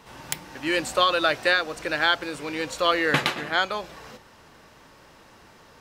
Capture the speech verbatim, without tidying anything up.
If you install it like that, what's going to happen is when you install your, your handle,